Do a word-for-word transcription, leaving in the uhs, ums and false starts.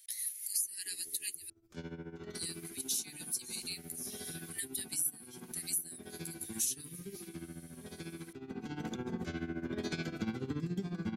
gusa hari abaturage bajya ku biciro by'ibiribwa nabyo bizahita bizamuka kurushaho.